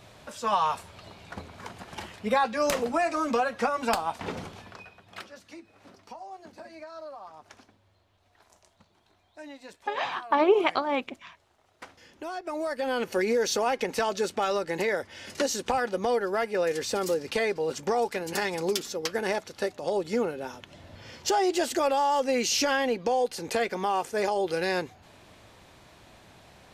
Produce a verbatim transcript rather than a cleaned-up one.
It's off. You gotta do a little wiggling, but it comes off. Just keep pulling until you got it off. Then you just pull it out. I like. No, I've been working on it for years, so I can tell just by looking here. This is part of the motor regulator assembly, the cable. It's broken and hanging loose, so we're going to have to take the whole unit out. So you just go to all these shiny bolts and take them off. They hold it in.